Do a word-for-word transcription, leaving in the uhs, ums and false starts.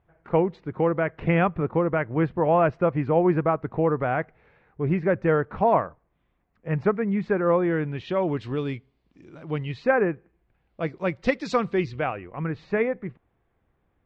coach, the quarterback camp, the quarterback whisper, all that stuff. He's always about the quarterback. Well, he's got Derek Carr. And something you said earlier in the show, which really, when you said it, like, like take this on face value. I'm going to say it before.